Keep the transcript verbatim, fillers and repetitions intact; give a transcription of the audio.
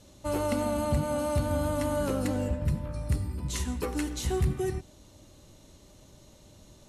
छुप छुप